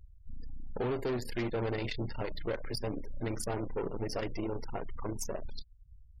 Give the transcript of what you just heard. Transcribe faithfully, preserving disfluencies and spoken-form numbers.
All of those three domination types represent an example of his ideal type concept.